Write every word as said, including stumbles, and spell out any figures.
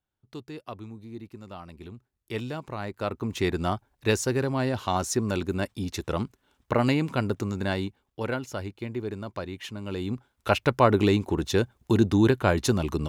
ത്വത്തെ അഭിമുഖീകരിക്കുന്നതാണെങ്കിലും എല്ലാ പ്രായക്കാർക്കും ചേരുന്ന രസകരമായ ഹാസ്യം നൽകുന്ന ഈ ചിത്രം, പ്രണയം കണ്ടെത്തുന്നതിനായി ഒരാൾ സഹിക്കേണ്ടിവരുന്ന പരീക്ഷണങ്ങളെയും കഷ്ടപ്പാടുകളെയും കുറിച്ച് ഒരു ദൂരക്കാഴ്ച നൽകുന്നു.